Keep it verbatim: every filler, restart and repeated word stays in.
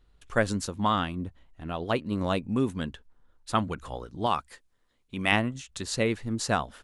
presence of mind, and a lightning-like movement, some would call it luck, he managed to save himself